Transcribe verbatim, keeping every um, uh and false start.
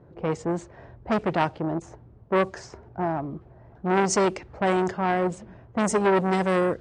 cases, paper documents, books, um, music, playing cards, things that you would never